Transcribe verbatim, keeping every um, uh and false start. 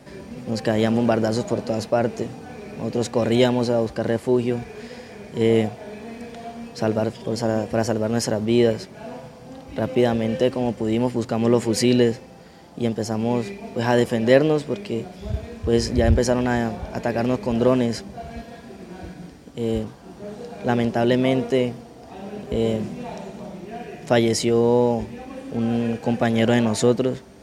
nos caían bombardazos por todas partes, nosotros corríamos a buscar refugio, eh, salvar, por, para salvar nuestras vidas. Rápidamente, como pudimos, buscamos los fusiles y empezamos pues, a defendernos porque pues, ya empezaron a atacarnos con drones. Eh, lamentablemente eh, falleció un compañero de nosotros.